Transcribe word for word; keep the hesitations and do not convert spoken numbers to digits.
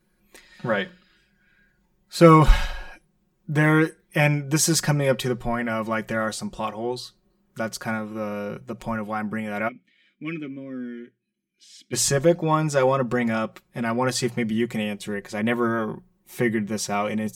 Right. So there, and this is coming up to the point of like there are some plot holes. That's kind of the, the point of why I'm bringing that up. One of the more specific ones I want to bring up, and I want to see if maybe you can answer it because I never figured this out, and it's